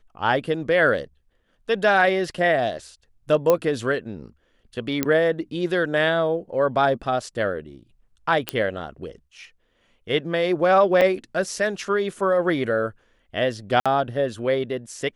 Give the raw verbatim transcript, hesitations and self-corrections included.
I can bear it. The die is cast. The book is written, to be read either now or by posterity. I care not which. It may well wait a century for a reader, as God has waited six